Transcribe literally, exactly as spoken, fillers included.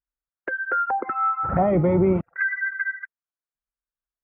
Hey, baby.